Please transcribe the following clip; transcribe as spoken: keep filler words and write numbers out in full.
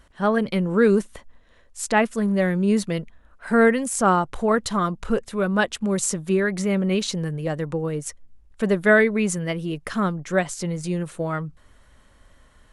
Helen and Ruth, stifling their amusement, heard and saw poor Tom put through a much more severe examination than the other boys, for the very reason that he had come dressed in his uniform.